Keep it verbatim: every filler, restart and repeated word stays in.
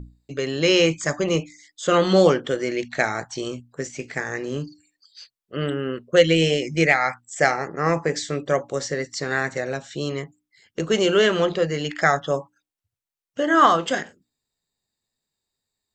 di bellezza, quindi sono molto delicati questi cani. Mm, quelli di razza, no? Perché sono troppo selezionati alla fine. E quindi lui è molto delicato. Però, cioè,